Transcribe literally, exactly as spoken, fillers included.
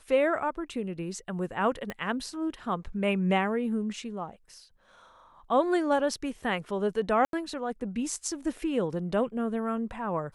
fair opportunities and without an absolute hump may marry whom she likes. Only let us be thankful that the darlings are like the beasts of the field and don't know their own power,